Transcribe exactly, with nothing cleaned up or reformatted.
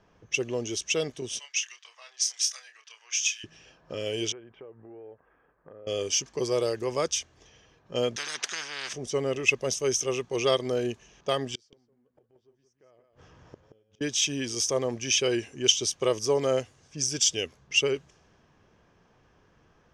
po przeglądzie sprzętu, są przygotowani, są w stanie gotowości, jeżeli trzeba było szybko zareagować. Dodatkowo funkcjonariusze Państwowej Straży Pożarnej, tam gdzie są obozowiska dzieci, zostaną dzisiaj jeszcze sprawdzone fizycznie.